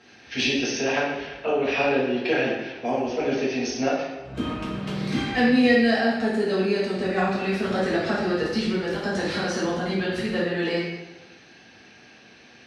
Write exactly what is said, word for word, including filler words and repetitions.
في جهة الساحل أول حالة لكاهل وعمره ثمانية وثلاثين سنة. أمنيا ألقت دورية تابعة لفرقة الأبحاث والتفتيش بالمنطقة الحرس الوطني بالفيضة بالولاية